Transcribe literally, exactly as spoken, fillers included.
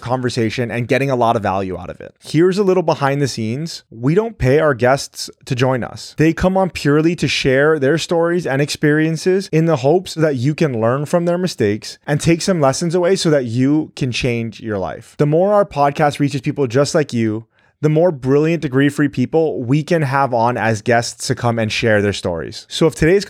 conversation and getting a lot of value out of it. Here's a little behind the scenes. We don't pay our guests to join us. They come on purely to share their stories and experiences in the hopes that you can learn from their mistakes and take some lessons away so that you can change your life. The more our podcast reaches people just like you, the more brilliant degree-free people we can have on as guests to come and share their stories. So if today's